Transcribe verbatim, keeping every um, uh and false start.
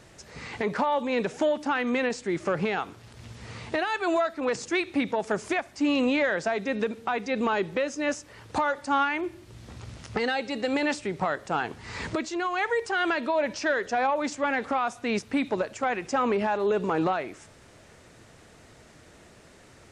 and called me into full-time ministry for him. And I've been working with street people for fifteen years. I did, the, I did my business part-time, and I did the ministry part-time. But you know, every time I go to church, I always run across these people that try to tell me how to live my life.